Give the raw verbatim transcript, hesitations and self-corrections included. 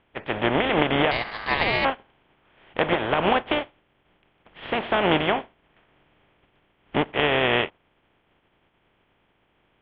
c'était deux mille milliards. Eh bien, la moitié, cinq cents millions, et